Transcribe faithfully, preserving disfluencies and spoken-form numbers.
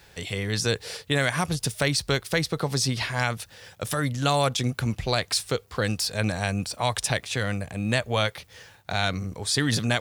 here is that, you know, it happens to Facebook. Facebook obviously have a very large and complex footprint and, and architecture and, and network, um, or series of networks